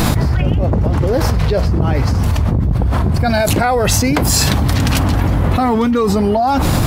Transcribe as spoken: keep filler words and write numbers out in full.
Well, this is just nice. It's gonna have power seats, power windows and lock,